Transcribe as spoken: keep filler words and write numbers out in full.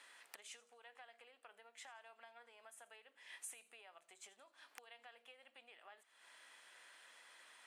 തൃശൂർ പൂരം കലക്കലിൽ പ്രതിപക്ഷ ആരോപണങ്ങൾ നിയമസഭയിലും C P I ആവർത്തിച്ചിരുന്നു. Pooram കലക്കിയതിന് പിന്നിൽ